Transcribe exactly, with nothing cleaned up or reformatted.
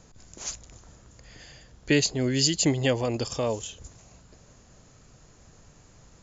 песня увезите меня ванда хаус